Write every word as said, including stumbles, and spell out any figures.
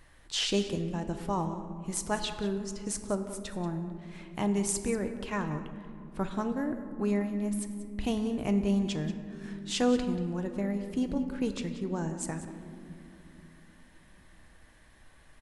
Shaken by the fall, his flesh bruised, his clothes torn, and his spirit cowed, for hunger, weariness, pain, and danger showed him what a very feeble creature he was after